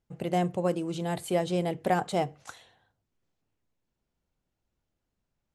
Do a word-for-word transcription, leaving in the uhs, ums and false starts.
sempre tempo poi di cucinarsi la cena, il pra cioè